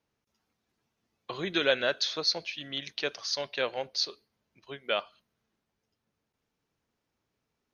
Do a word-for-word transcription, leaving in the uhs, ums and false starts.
Rue de la Natte, soixante-huit mille quatre cent quarante Brugbach